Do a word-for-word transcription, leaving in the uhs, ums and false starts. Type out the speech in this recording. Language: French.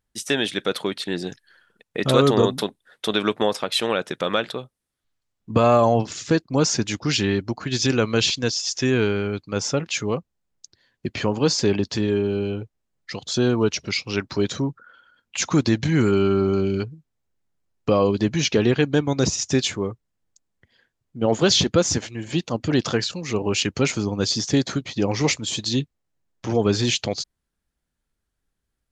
existé, mais je l'ai pas trop utilisé. Et Ah toi, ouais, bah, ton, ton, ton développement en traction, là, t'es pas mal, toi? bah en fait, moi, c'est du coup, j'ai beaucoup utilisé la machine assistée euh, de ma salle, tu vois. Et puis en vrai, c'est, elle était, euh, genre, tu sais, ouais, tu peux changer le poids et tout. Du coup, au début, euh, bah, au début, je galérais même en assisté, tu vois. Mais en vrai, je sais pas, c'est venu vite un peu les tractions. Genre, je sais pas, je faisais en assisté et tout. Et puis un jour, je me suis dit, bon, vas-y, je tente.